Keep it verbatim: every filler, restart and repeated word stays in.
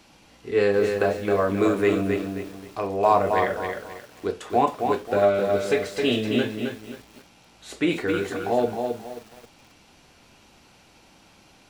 is that you are moving a lot of air. With, tw- with the sixteen speakers all